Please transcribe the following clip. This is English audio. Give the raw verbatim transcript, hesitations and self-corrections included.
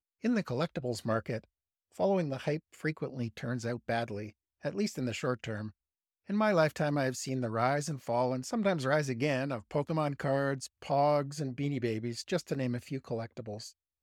In the collectibles market, following the hype frequently turns out badly, at least in the short term. In my lifetime, I have seen the rise and fall, and sometimes rise again, of Pokemon cards, Pogs, and Beanie Babies, just to name a few collectibles.